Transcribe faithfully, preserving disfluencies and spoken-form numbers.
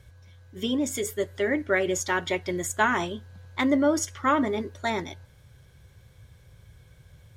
Venus is the third brightest object in the sky, and the most prominent planet.